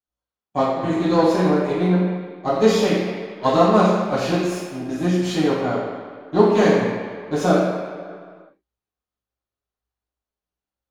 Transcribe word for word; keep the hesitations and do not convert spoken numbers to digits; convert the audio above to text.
Farklı bir ülkede olsaydım hani eminim bak bir de şey, adamlar aşırı disiplin, bizde hiçbir şey yok abi. Yok yani. Mesela